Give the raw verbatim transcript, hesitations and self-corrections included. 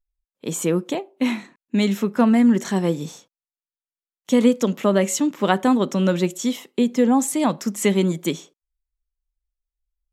Et c'est ok, mais il faut quand même le travailler. Quel est ton plan d'action pour atteindre ton objectif et te lancer en toute sérénité ?